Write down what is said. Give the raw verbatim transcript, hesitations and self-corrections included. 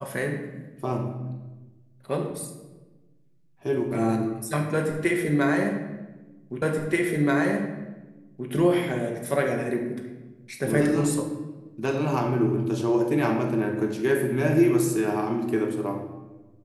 فاهم؟ فاهم. خلاص. حلو الكلام. فالساعة دلوقتي بتقفل معايا، ودلوقتي بتقفل معايا وتروح آه، تتفرج على هاري بوتر، مش انت وده فايتك نص اللي عمرك. ده اللي انا هعمله. انت شوقتني عامه، يعني ما كانش جاي في دماغي، بس هعمل كده بصراحه.